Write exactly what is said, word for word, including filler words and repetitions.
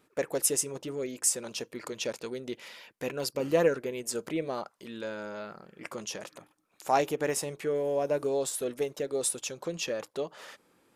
per qualsiasi motivo X non c'è più il concerto, quindi per non sbagliare organizzo prima il, il concerto. Fai che per esempio ad agosto, il venti agosto c'è un concerto,